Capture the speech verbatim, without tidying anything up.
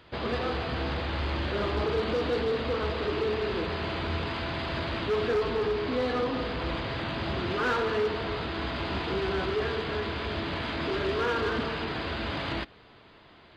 Pero por eso te dijo la creyente, porque lo conocieron su madre, su alianza, su hermana,